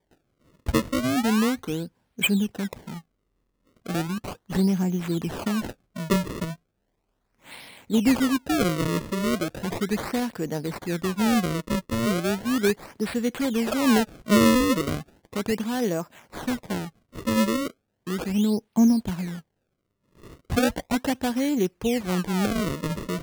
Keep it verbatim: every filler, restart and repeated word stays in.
préférant des mots que je ne comprends. Le litre généralisé de sens baissé. Les déshérités ayant essayé de tracer des cercles, d'investir des rondes dans les campagnes et les villes, de se vêtir des hommes menus de la cathédrale, leur cercle tombé, les journaux en ont parlé. Pour accaparer les pauvres en douleur dans ces